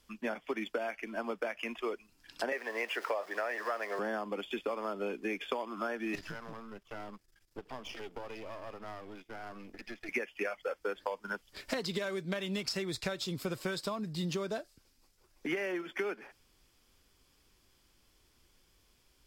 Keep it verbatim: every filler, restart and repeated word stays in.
you know, footy's back and, and we're back into it. And even in the intra-club, you know, you're running around, but it's just, I don't know, the, the excitement, maybe the adrenaline that um, that pumps through your body. I, I don't know. It was um, it just it gets to you after that first five minutes. How'd you go with Matty Nicks? He was coaching for the first time. Did you enjoy that? Yeah, he was good.